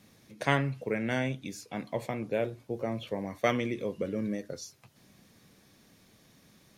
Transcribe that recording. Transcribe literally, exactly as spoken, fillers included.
Khan Kurenai is an orphaned girl who comes from a family of balloon makers.